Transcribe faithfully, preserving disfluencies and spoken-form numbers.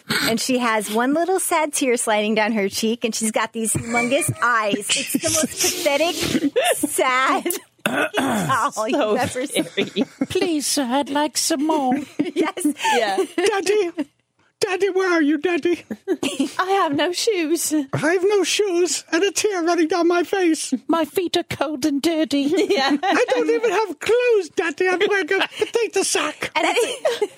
And she has one little sad tear sliding down her cheek, and she's got these humongous eyes. It's the most pathetic, sad doll so you've ever seen. Please, sir, I'd like some more. Yes. Yeah. Daddy, Daddy, where are you, Daddy? I have no shoes. I have no shoes and a tear running down my face. My feet are cold and dirty. Yeah. I don't even have clothes, Daddy. I'm wearing a potato sack. And